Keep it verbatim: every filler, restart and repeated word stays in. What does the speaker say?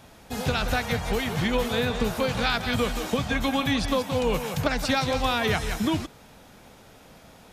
O contra-ataque foi violento, foi rápido. Rodrigo Muniz tocou para Thiago Maia. No